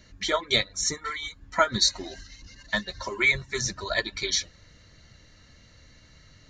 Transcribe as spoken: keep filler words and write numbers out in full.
Pyongyang Sindri Primary School, and the Korean Physical Education.